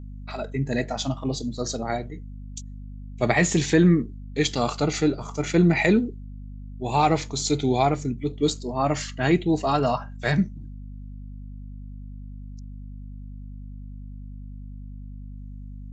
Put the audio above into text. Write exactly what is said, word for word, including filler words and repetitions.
حلقتين ثلاثه عشان اخلص المسلسل والحاجات دي. فبحس الفيلم قشطه، اختار فيلم اختار فيلم حلو وهعرف قصته وهعرف البلوت تويست وهعرف نهايته في قعده واحده، فاهم؟